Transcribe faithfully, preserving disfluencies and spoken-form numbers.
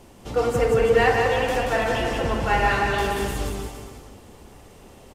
con seguridad clínica para mí como para mis